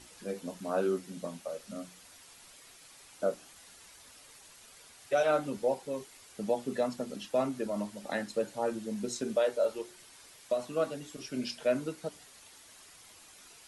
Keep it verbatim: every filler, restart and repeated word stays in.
Vielleicht nochmal irgendwann bald, ne? Ja. ja, ja, eine Woche. Eine Woche ganz, ganz entspannt. Wir waren noch, noch ein, zwei Tage so ein bisschen weiter. Also Barcelona hat ja nicht so schöne Strände.